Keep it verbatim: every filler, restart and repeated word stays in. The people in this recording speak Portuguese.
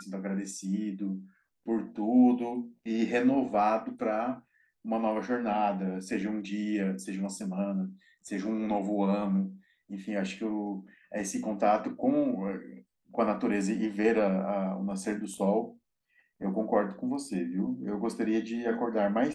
sendo agradecido por tudo e renovado para uma nova jornada, seja um dia, seja uma semana, seja um novo ano. Enfim, acho que eu, esse contato com, com a natureza e ver a, a, o nascer do sol, eu concordo com você, viu? Eu gostaria de acordar mais